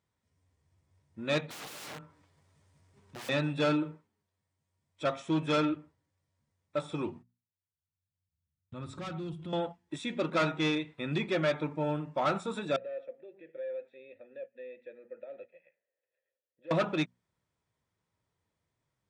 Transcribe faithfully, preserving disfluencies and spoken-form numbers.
नेत्र, नयन जल, चक्षुजल, अश्रु। नमस्कार दोस्तों, इसी प्रकार के हिंदी के महत्वपूर्ण पाँच सौ से ज्यादा शब्दों के पर्यायवाची हमने अपने चैनल पर डाल रखे हैं, जो हर